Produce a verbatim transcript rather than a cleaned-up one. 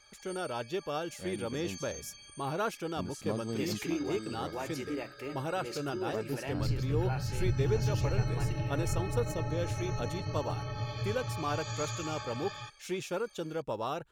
મહારાષ્ટ્રના રાજ્યપાલ શ્રી રમેશ બૈસ, મહારાષ્ટ્રના મુખ્યમંત્રી શ્રી એકનાથ શિંદે, મહારાષ્ટ્રના નાયબ મુખ્યમંત્રીઓ શ્રી દેવેન્દ્ર ફડણવીસ અને સંસદ સભ્ય શ્રી અજીત પવાર, તિલક સ્મારક ટ્રસ્ટના પ્રમુખ શ્રી શરદચંદ્ર પવાર